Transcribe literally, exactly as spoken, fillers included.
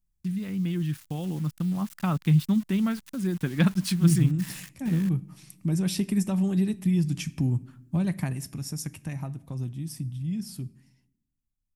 Se vier e-mail de follow, nós estamos lascados, porque a gente não tem mais o que fazer, tá ligado? Tipo uhum. assim. Caramba. É... Mas eu achei que eles davam uma diretriz do tipo, olha, cara, esse processo aqui tá errado por causa disso e disso.